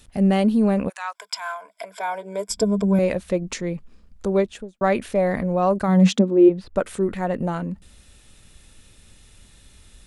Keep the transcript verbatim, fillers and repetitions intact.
And then he went without the town, and found in midst of the way a fig tree, the which was right fair and well garnished of leaves, but fruit had it none.